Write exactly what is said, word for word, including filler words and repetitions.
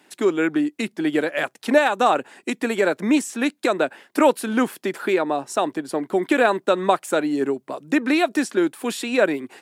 skulle det bli ytterligare ett knädar, ytterligare ett misslyckande trots luftigt schema samtidigt som konkurrenten maxar i Europa. Det blev till slut forcering